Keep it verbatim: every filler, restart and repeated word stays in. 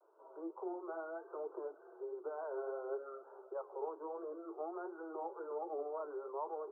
بكما تكذبان يخرج منهما اللؤلؤ والمرجان